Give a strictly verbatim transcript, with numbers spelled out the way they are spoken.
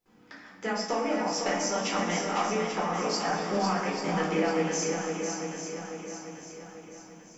Their story of Spencer Charmaine are real files and four hundred in the database.